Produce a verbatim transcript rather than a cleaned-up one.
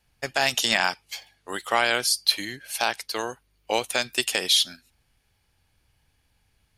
My banking app requires two-factor authentication.